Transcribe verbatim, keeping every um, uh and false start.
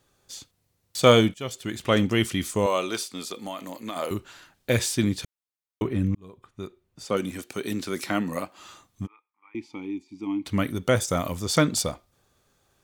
So just to explain briefly for our listeners that might not know, S-Cinetone in look that Sony have put into the camera that they say is designed to make the best out of the sensor.